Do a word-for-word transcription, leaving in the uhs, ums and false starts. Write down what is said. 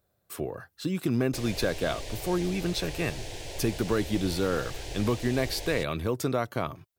for, so you can mentally check out before you even check in. Take the break you deserve and book your next stay on Hilton dot com.